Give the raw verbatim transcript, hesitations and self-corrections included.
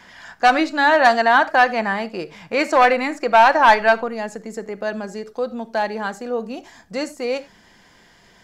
commissioner Ranganath का कहना है कि इस ऑर्डिनेंस के बाद हाइड्रा को रियासती सतह पर मजीद खुद मुख्तारी हासिल होगी, जिससे